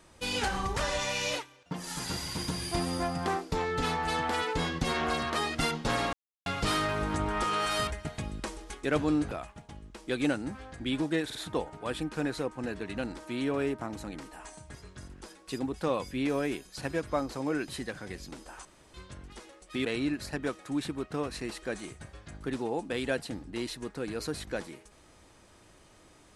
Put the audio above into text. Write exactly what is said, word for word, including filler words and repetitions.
여러분, 여기는 미국의 수도 워싱턴에서 보내드리는 브이오에이 방송입니다. 지금부터 브이오에이 새벽 방송을 시작하겠습니다. 매일 새벽 두 시부터 세 시까지, 그리고 매일 아침 네 시부터 여섯 시까지